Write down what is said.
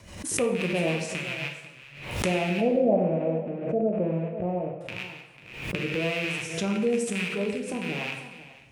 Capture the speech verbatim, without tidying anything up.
So diverse. There are more than ever, but the strongest and greatest of all.